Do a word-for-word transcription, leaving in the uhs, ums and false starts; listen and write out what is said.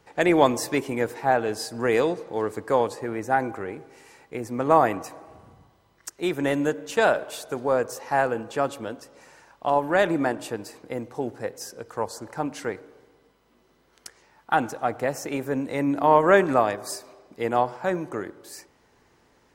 Anyone speaking of hell as real, or of a God who is angry, is maligned. Even in the church, the words hell and judgment are rarely mentioned in pulpits across the country. And I guess even in our own lives, in our home groups.